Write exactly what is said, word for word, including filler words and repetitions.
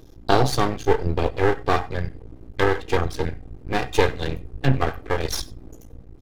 All songs written by Eric Bachman, Eric Johnson, Matt Gentling, and Mark Price.